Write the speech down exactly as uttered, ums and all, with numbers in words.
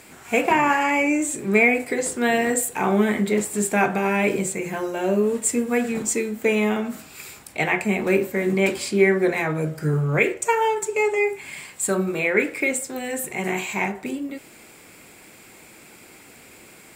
Hey guys, Merry Christmas. I want just to stop by and say hello to my YouTube fam. And I can't wait for next year. We're going to have a great time together. So Merry Christmas and a Happy New Year.